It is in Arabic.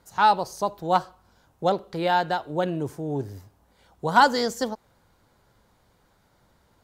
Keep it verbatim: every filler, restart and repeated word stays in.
أصحاب السطوة والقيادة والنفوذ، وهذه الصفة